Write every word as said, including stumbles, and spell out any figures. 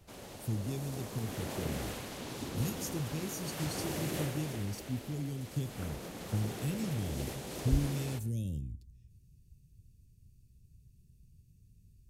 Forgiving the perpetrator. That's the basis for seeking forgiveness before Yom Kippur from anyone who may have wronged.